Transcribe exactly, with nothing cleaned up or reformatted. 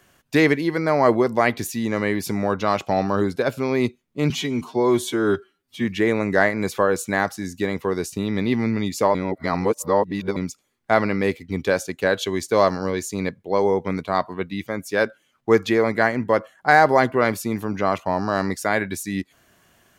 David, even though I would like to see, you know, maybe some more Josh Palmer, who's definitely inching closer to Jalen Guyton as far as snaps he's getting for this team. And even when you saw, you know, what's all be having to make a contested catch, so we still haven't really seen it blow open the top of a defense yet with Jalen Guyton. But I have liked what I've seen from Josh Palmer. I'm excited to see